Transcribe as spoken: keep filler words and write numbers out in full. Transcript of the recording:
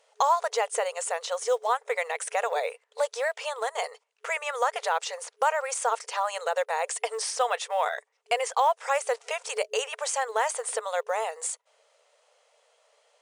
All the jet-setting essentials you'll want for your next getaway, like European linen, premium luggage options, buttery soft Italian leather bags, and so much more. And is all priced at fifty to eighty percent less than similar brands.